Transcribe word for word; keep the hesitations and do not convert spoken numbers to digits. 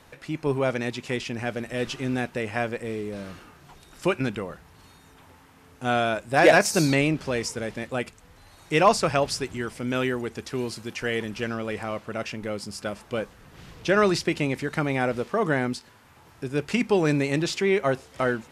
People who have an education have an edge in that they have a uh, foot in the door. Uh, that yes. That's the main place that I think, like, it also helps that you're familiar with the tools of the trade and generally how a production goes and stuff. But generally speaking, if you're coming out of the programs, the people in the industry are are